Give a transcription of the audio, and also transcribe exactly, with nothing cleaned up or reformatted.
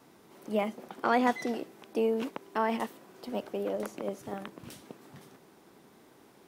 yeah, all I have to do, all I have to make videos is um,